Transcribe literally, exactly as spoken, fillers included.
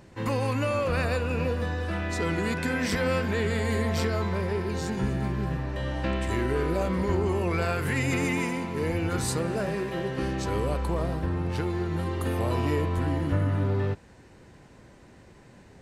Pour Noël, celui que je n'ai jamais eu, tu es l'amour, la vie et le soleil, ce à quoi je ne croyais plus.